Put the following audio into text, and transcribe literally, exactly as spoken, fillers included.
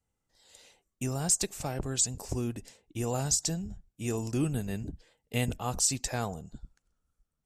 Elastic fibers include elastin, elaunin, and oxytalin.